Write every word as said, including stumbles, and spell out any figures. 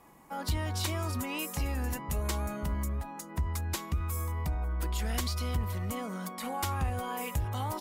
Chills me to the bone, but drenched in vanilla twilight.